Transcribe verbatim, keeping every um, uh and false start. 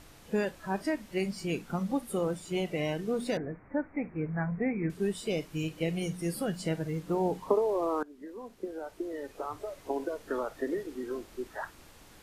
그 타적 정시 강부소 시에 루셀 특색이 남도 유구시에 대미 지손 제버리도 그런 지손 제가 때 산다 통다 제가 televizyon 기타